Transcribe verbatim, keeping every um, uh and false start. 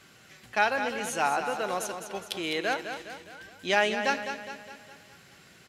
caramelizada da nossa pipoqueira e ainda